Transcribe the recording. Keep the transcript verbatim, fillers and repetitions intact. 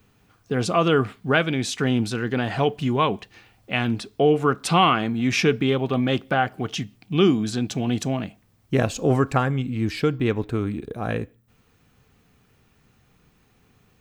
There's other revenue streams that are going to help you out. And over time, you should be able to make back what you lose in twenty twenty. Yes, over time, you should be able to. I